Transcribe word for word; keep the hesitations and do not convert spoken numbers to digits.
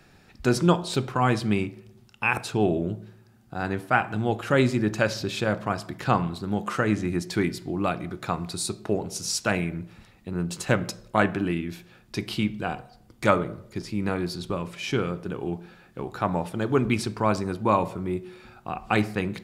It does not surprise me at all. And in fact, the more crazy the Tesla share price becomes, the more crazy his tweets will likely become to support and sustain in an attempt, I believe, to keep that going, because he knows as well for sure that it will it will come off. And it wouldn't be surprising as well for me, uh, I think,